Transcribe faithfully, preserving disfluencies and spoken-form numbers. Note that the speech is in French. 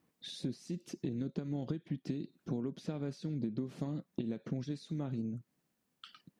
Ce site est notamment réputé pour l'observation des dauphins et la plongée sous-marine.